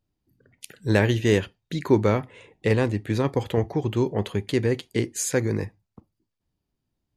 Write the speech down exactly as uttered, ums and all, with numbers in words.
La rivière Pikauba est l'un des plus importants cours d'eau entre Québec et Saguenay.